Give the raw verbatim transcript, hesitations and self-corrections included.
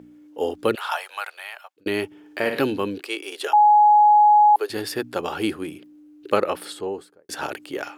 Oppenheimer ने अपने atom bomb की इजाद की वजह से तबाही हुई पर अफसोस का इजहार किया।